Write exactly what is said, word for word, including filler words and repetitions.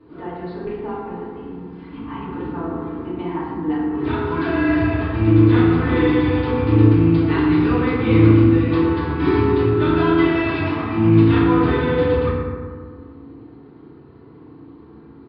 Radio Sobersa para ti. Ay, por favor, que me dejas en blanco. Así yo me quiero ser. Yo también, ya volveré.